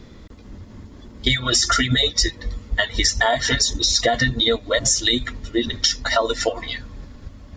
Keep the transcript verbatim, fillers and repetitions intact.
He was cremated, and his ashes were scattered near Westlake Village, California.